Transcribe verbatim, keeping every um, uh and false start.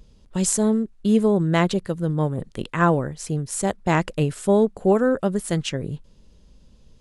By some evil magic of the moment, the hour seemed set back a full quarter of a century.